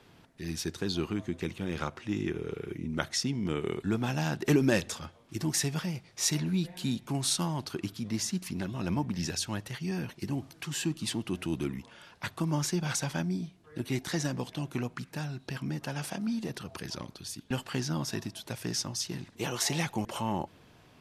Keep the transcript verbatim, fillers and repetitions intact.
Et c'est très heureux que quelqu'un ait rappelé euh, une maxime, euh, le malade est le maître. Et donc c'est vrai, c'est lui qui concentre et qui décide finalement la mobilisation intérieure. Et donc tous ceux qui sont autour de lui, à commencer par sa famille. Donc il est très important que l'hôpital permette à la famille d'être présente aussi. Leur présence a été tout à fait essentielle. Et alors c'est là qu'on prend